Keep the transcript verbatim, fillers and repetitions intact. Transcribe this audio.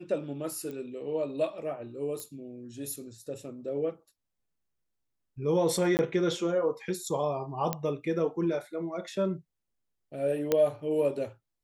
انت الممثل اللي هو الأقرع اللي هو اسمه جيسون ستاثام دوت. اللي هو قصير كده شوية وتحسه ع- معضل كده وكل أفلامه أكشن. ايوه هو ده.